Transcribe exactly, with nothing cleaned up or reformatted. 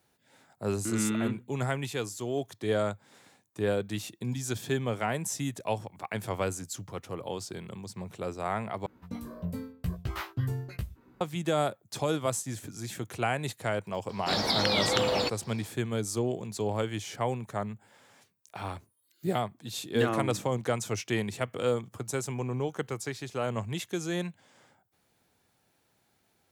Also es ist Mhm. ein unheimlicher Sog, der, der dich in diese Filme reinzieht, auch einfach, weil sie super toll aussehen, ne, muss man klar sagen. Aber wieder toll, was die f- sich für Kleinigkeiten auch immer einfallen lassen, auch dass man die Filme so und so häufig schauen kann. Ah, ja, ich äh, Ja, kann das voll und ganz verstehen. Ich habe äh, Prinzessin Mononoke tatsächlich leider noch nicht gesehen.